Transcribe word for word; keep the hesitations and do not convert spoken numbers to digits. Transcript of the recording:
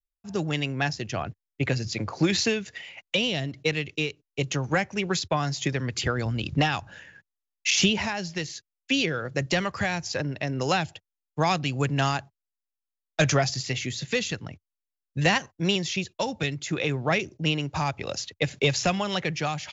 the winning message on because it's inclusive and it it it, it directly responds to their material need. Now, she has this fear that Democrats and, and the left broadly would not address this issue sufficiently. That means she's open to a right-leaning populist. If if someone like a Josh